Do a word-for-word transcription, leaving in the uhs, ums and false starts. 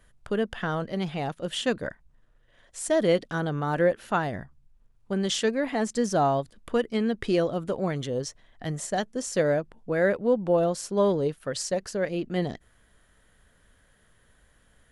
put a pound and a half of sugar. Set it on a moderate fire. When the sugar has dissolved, put in the peel of the oranges and set the syrup where it will boil slowly for six or eight minutes.